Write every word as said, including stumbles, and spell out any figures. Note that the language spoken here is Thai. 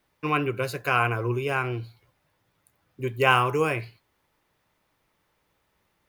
วันหยุดราชการอะรู้หรือยัง? หยุดยาวด้วย